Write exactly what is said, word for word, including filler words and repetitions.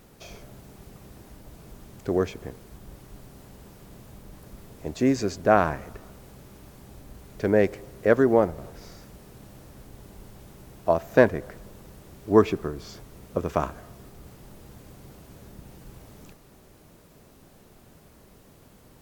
to worship him. And Jesus died to make every one of us authentic worshipers of the Father.